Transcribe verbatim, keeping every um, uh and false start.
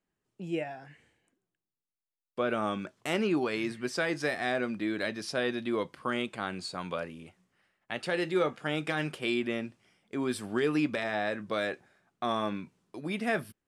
Yeah. But, um, anyways, besides that Adam dude, I decided to do a prank on somebody. I tried to do a prank on Caden. It was really bad, but, um, we'd have